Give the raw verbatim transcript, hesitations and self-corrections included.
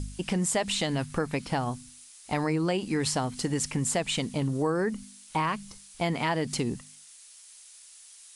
a conception of perfect health, and relate yourself to this conception in word, act, and attitude.